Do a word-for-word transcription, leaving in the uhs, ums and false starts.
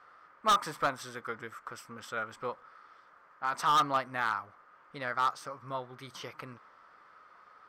Marks and Spencer's are good with customer service, but at a time like now, you know, that sort of mouldy chicken